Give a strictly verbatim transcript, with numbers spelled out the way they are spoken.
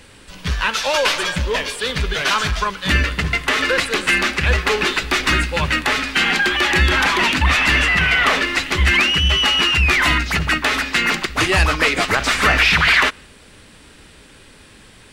And all of these groups seem to be coming from England. This is Ed Rooney reporting. The Animator. That's fresh.